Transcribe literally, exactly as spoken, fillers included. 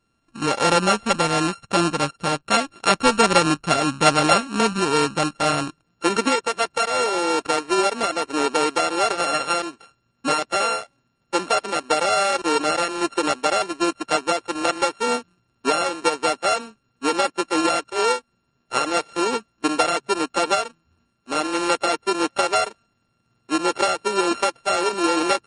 የኦሮሞ ፌዴራሊስት ኮንግረስ ተወካይ አቶ ገብረ ሚካኤል ደበላ ለቪኦኤ ገልጸዋል። እንግዲህ የተፈጠረው በዚህ ወር ማለት ነው በህዳር ወር አንድ ማታ እንታት ነበረ የማራሚት ነበረ ልጆች ከዛ ሲመለሱ ያው እንደዛፋን የመብት ጥያቄ አነሱ። ድንበራችን ይከበር፣ ማንነታችን ይከበር፣ ዲሞክራሲ የውሸት ሳይሆን የእውነት